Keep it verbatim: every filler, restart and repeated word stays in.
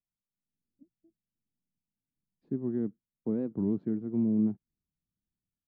Sí, porque puede producirse como una